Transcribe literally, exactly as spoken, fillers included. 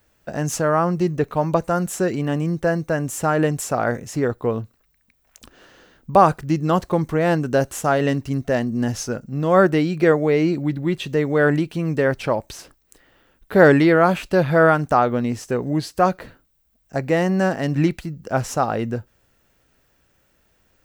and surrounded the combatants in an intent and silent circle. Buck did not comprehend that silent intentness, nor the eager way with which they were licking their chops. Curly rushed her antagonist, who stuck again and leaped aside.